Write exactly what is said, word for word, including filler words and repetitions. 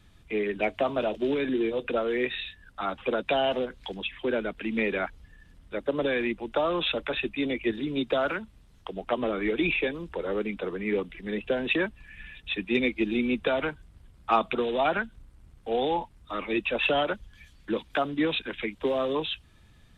eh, la Cámara vuelve otra vez a tratar como si fuera la primera. La Cámara de Diputados acá se tiene que limitar, como Cámara de origen, por haber intervenido en primera instancia, se tiene que limitar a aprobar o a rechazar los cambios efectuados